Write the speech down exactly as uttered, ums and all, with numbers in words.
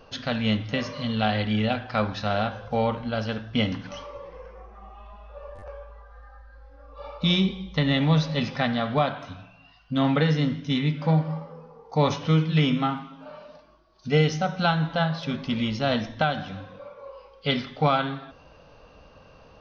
calientes en la herida causada por la serpiente. Y tenemos el cañaguate, nombre científico Costus lima. De esta planta se utiliza el tallo, el cual